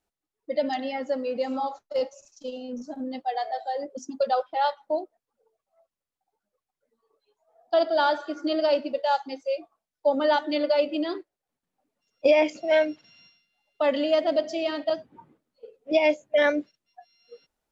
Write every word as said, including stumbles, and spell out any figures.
बेटा money as a medium of exchange हमने पढ़ा था कल, इसमें कोई डाउट है आपको? कल क्लास किसने लगाई थी बेटा आप में से? कोमल आपने लगाई थी ना? Yes ma'am. पढ़ लिया था बच्चे यहाँ तक? Yes ma'am.